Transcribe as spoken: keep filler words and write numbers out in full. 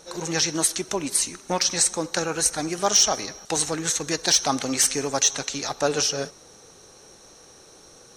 Również jednostki policji, łącznie z kontrterrorystami w Warszawie. Pozwolił sobie też tam do nich skierować taki apel, że